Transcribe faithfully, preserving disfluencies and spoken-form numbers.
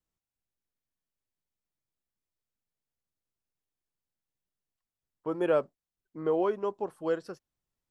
Pues mira, me voy no por fuerzas,